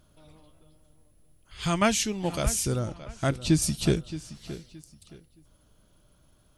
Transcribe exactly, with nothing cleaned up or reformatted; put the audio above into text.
همشون مقصرن. هر کسی که